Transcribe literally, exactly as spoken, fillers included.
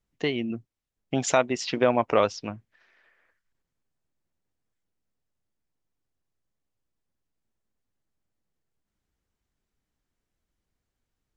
ter ido. Quem sabe se tiver uma próxima.